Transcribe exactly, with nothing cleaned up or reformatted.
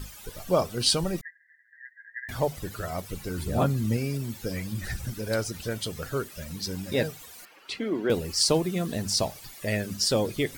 Well, there's so many things that help the crop, but there's yep. one main thing that has the potential to hurt things. And yeah, two really, sodium and salt. And so here,